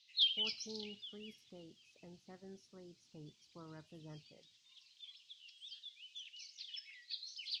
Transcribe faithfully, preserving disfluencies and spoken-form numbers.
Fourteen free states and seven slave states were represented.